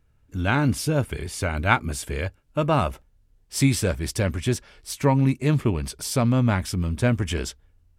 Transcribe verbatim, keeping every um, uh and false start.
Land surface and atmosphere above. Sea surface temperatures strongly influence summer maximum temperatures.